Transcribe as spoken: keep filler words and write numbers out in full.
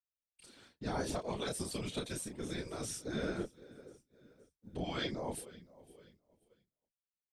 Ja, ich habe auch letztens so eine Statistik gesehen, dass äh, Boeing auf